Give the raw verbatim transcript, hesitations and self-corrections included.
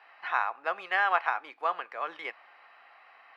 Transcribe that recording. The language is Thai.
ถามแล้วมีหน้ามาถามอีกว่าเหมือนกับว่าเรียน